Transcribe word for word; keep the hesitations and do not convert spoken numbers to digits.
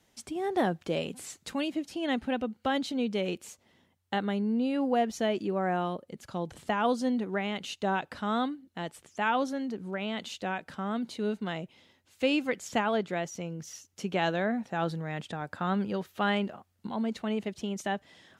Stand-up dates. twenty fifteen, I put up a bunch of new dates at my new website U R L. It's called thousand ranch dot com. That's thousand ranch dot com. Two of my favorite salad dressings together, thousand ranch dot com. You'll find all my twenty fifteen stuff.